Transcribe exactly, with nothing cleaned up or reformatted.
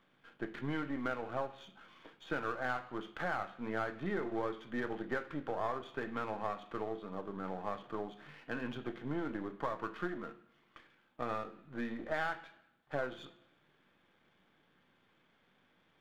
The Community Mental Health Center Act was passed, and the idea was to be able to get people out of state mental hospitals and other mental hospitals and into the community with proper treatment. Uh, the Act has